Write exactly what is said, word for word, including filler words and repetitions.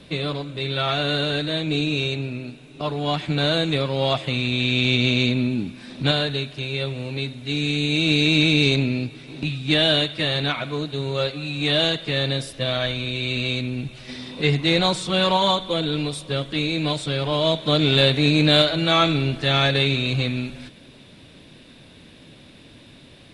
رب العالمين الرحمن الرحيم مالك يوم الدين إياك نعبد وإياك نستعين اهدنا الصراط المستقيم صراط الذين أنعمت عليهم